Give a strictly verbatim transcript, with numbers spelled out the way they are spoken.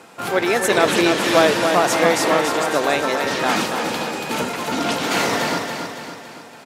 For the instant upbeat, but plus very smart, just delaying it in time.